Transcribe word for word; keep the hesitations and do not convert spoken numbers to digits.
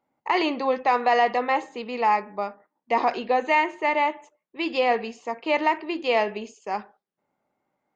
Elindultam veled a messzi világba, de ha igazán szeretsz, vigyél vissza, kérlek, vigyél vissza!